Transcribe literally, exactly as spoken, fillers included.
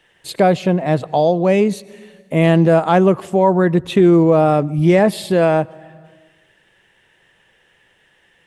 discussion as always, and uh, I look forward to, uh, yes, uh,